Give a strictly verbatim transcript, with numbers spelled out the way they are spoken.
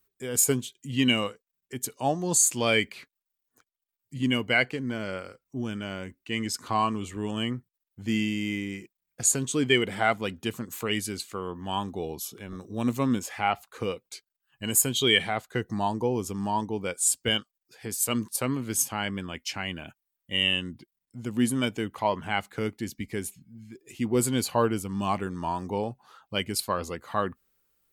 essentially, you know, it's almost like, you know, back in uh, when uh, Genghis Khan was ruling, the essentially they would have like different phrases for Mongols, and one of them is half cooked. And essentially, a half cooked Mongol is a Mongol that spent his some some of his time in like China, and the reason that they would call him half cooked is because th- he wasn't as hard as a modern Mongol, like as far as like hard